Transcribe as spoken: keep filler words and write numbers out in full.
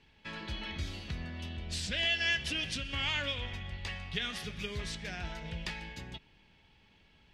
Sailing to tomorrow against the blue sky.